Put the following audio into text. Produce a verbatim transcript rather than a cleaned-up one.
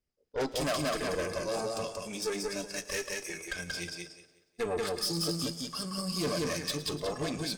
大きな船をドーンと海沿いになっててっていう感じ。でも普通の一般の家はね、ちょっとボロいんです